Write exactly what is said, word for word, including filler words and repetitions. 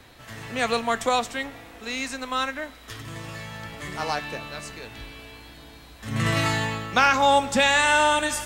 Let me have a little more twelve string, please, in the monitor. I like that. That's good. My hometown is